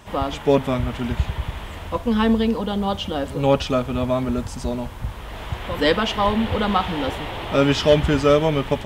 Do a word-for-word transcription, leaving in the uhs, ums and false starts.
Sportwagen. Sportwagen natürlich. Hockenheimring oder Nordschleife? Nordschleife, da waren wir letztens auch noch. Selber schrauben oder machen lassen? Also wir schrauben viel selber mit Papa